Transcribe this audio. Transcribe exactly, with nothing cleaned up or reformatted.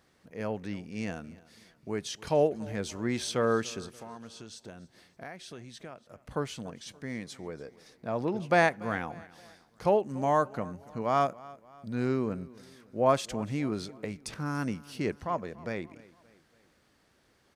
L D N, which Colton has researched as a pharmacist, and actually he's got a personal experience with it. Now, a little background. Colton Markham, who I knew and watched when he was a tiny kid, probably a baby,